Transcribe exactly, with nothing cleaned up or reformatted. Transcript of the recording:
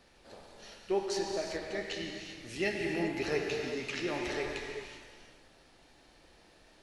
Donc c'est quelqu'un qui vient du monde grec, il écrit en grec.